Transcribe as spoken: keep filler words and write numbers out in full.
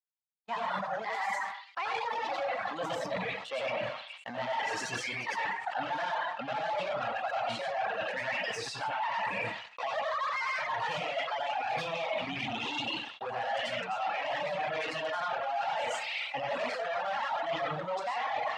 Yeah, I listen to me, Jane. And that is just you. I'm not, I'm not thinking about that fucking shit out of the train. It's just not happening. I can't, like, I can't be me without thinking about it. I have no reason to talk about it. And I think about it out, and I don't know what's happening.